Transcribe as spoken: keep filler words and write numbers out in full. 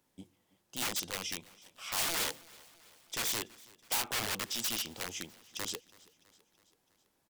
低延迟通讯，还有就是大规模的机器型通讯，就是